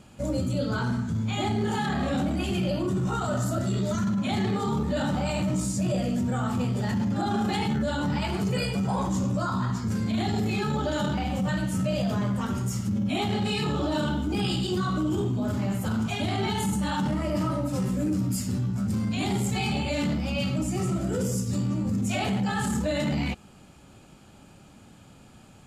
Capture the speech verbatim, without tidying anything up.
Unitilla, en radio, nej, hon hör så illa. En bok då, nej, hon ser inte bra heller. Konfekt då, nej, hon tycker inte om choklad. En fiol då, nej, hon kan inte spela i takt. En fiol då, nej, inga blommor har jag sagt. En väska, nej, det har hon fått ut. En spegel, nej, hon ser så ruskig ut. En kasper, nej.